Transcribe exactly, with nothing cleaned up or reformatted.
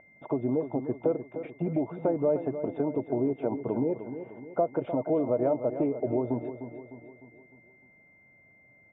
skozi mestni trg Štibuh vsaj dvajset procentov povečan promet, kakršnakoli varianta te obvoznice.